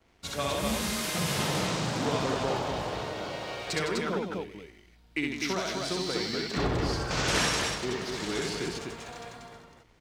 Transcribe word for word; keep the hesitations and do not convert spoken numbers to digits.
Tom Rubberball. Terry Copley in Transylvania Twist. It's twisted.